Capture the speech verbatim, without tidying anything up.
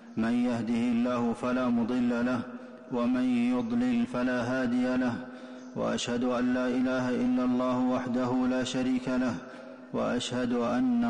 من يهده الله فلا مضل له ومن يضلل فلا هادي له، وأشهد أن لا إله إلا الله وحده لا شريك له، وأشهد أن